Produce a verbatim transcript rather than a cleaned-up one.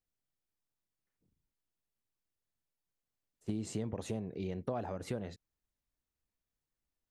Sí, cien por ciento, y en todas las versiones.